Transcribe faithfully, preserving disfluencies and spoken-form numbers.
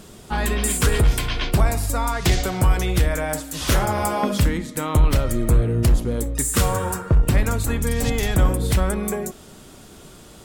In this bitch. West side, get the money, yeah, that's for sure. Streets don't love you, better respect the code. Ain't no sleeping in on Sunday.